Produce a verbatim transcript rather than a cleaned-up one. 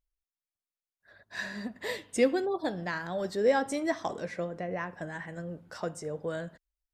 结婚都很难，我觉得要经济好的时候，大家可能还能靠结婚。